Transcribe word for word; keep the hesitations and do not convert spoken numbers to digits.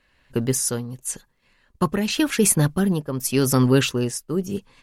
бессонница. Попрощавшись с напарником, Сьюзан вышла из студии,